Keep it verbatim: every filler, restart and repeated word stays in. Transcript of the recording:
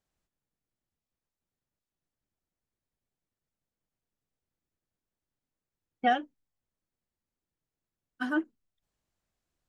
Ja, aha.